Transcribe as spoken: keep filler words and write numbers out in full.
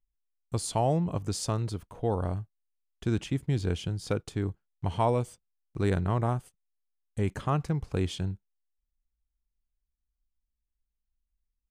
A psalm of the sons of Korah to the chief musician set to Mahalath Leanonath, a contemplation